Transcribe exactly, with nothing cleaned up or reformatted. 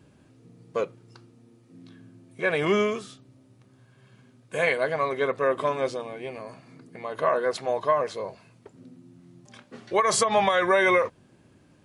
But you got any Uzus? Dang it, I can only get a pair of congas in a, you know, in my car. I got a small car, so. What are some of my regular